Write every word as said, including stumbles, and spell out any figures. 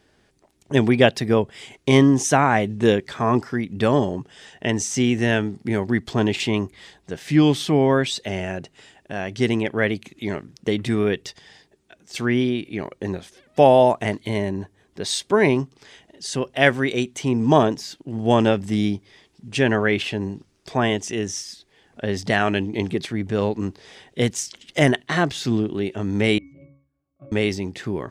And we got to go inside the concrete dome and see them, you know, replenishing the fuel source and uh, getting it ready. You know, they do it three, you know, in the fall and in the spring. So every eighteen months, one of the generation plants is is down and, and gets rebuilt. And it's an absolutely amazing, amazing tour.